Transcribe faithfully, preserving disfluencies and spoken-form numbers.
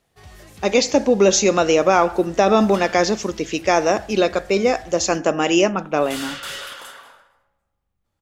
Aquesta població medieval comptava amb una casa fortificada i la capella de Santa Maria Magdalena.